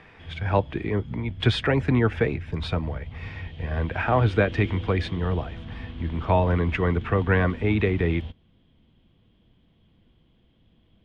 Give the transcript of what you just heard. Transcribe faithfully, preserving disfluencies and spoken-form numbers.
to help to, you know, to strengthen your faith in some way. And how has that taken place in your life? You can call in and join the program, eight eight eight